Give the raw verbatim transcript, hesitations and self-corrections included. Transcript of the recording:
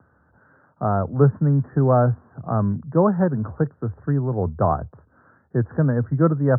uh, listening to us, um, go ahead and click the three little dots. It's gonna, if you go to the